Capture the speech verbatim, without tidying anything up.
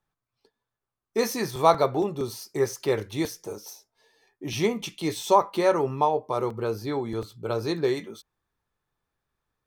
Esses vagabundos esquerdistas, gente que só quer o mal para o Brasil e os brasileiros